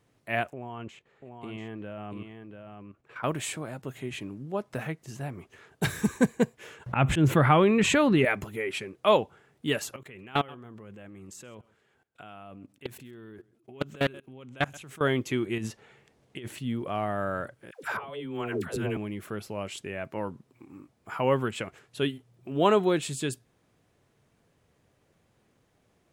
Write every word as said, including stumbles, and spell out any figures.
at launch, launch and um, and um, how to show application. What the heck does that mean? Options for how to show the application. Oh, yes. Okay, now I remember what that means. So, um, if you're what that what that's referring to is if you are how you want it presented when you first launch the app, or however it's shown. So one of which is just